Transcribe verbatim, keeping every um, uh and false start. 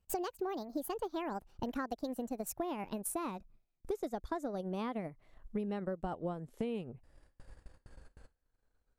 So next morning he sent a herald and called the kings into the square and said, "This is a puzzling matter. Remember but one thing.